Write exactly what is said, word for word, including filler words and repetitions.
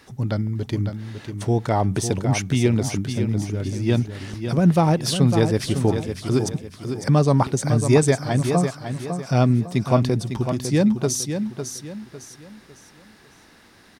und dann mit den, dann mit den Vorgaben ein bisschen Vorgaben rumspielen, das ein bisschen visualisieren. Aber in Wahrheit ist schon sehr, sehr viel vorgegeben. Also, also Amazon macht es einem sehr, sehr einfach, ähm, den Content zu publizieren. Das